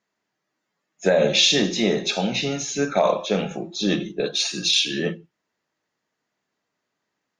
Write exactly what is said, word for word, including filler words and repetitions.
在世界重新思考政府治理的此时